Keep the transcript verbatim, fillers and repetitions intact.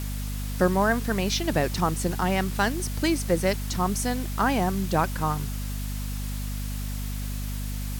For more information about Thompson I M funds, please visit thompson I M dot com.